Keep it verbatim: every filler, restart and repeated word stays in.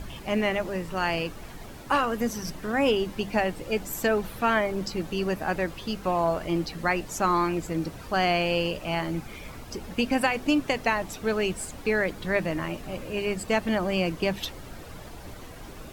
And then it was like, oh, this is great because it's so fun to be with other people and to write songs and to play. And to, because I think that that's really spirit driven. I, it is definitely a gift